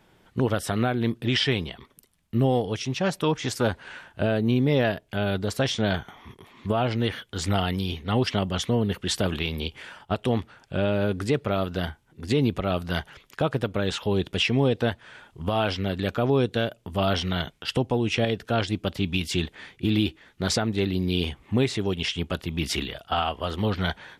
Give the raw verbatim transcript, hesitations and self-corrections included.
ну, рациональным решением. Но очень часто общество, не имея достаточно важных знаний, научно обоснованных представлений о том, где правда, где неправда, как это происходит, почему это важно, для кого это важно, что получает каждый потребитель, или на самом деле не мы сегодняшние потребители, а, возможно,